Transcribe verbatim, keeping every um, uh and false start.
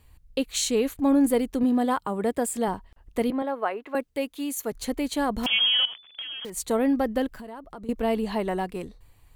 एक शेफ म्हणून जरी तुम्ही मला आवडत असला, तरी मला वाईट वाटतेय की स्वच्छतेच्या अभावी रेस्टॉरंटबद्दल खराब अभिप्राय लिहायला लागेल.